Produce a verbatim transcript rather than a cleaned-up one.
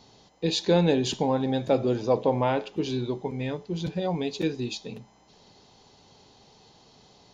Scanners com alimentadores automáticos de documentos realmente existem.